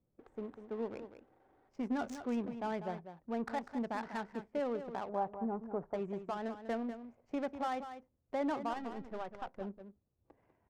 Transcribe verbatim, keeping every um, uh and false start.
story. She's not squeamish either. When questioned about how she feels about working on Scorsese's violent films, she replied, "They're not violent until I cut them."